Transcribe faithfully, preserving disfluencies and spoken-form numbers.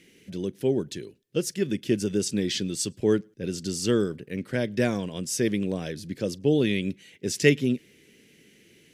to look forward to. Let's give the kids of this nation the support that is deserved and crack down on saving lives, because bullying is taking